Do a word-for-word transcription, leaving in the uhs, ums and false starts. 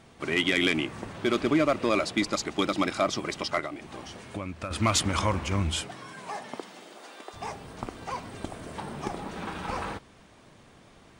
Sobre ella y Lenny, pero te voy a dar todas las pistas que puedas manejar sobre estos cargamentos. Cuantas más mejor, Jones.